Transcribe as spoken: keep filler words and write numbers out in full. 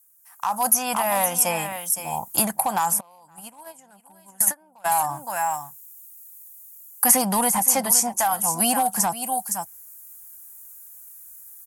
아버지를, 아버지를 이제, 이제 뭐 잃고 나서 위로해주는 곡을 쓴 거야. 쓴 거야. 그래서 이 노래 자체도 노래 진짜 저 위로 그 자 위로 그 자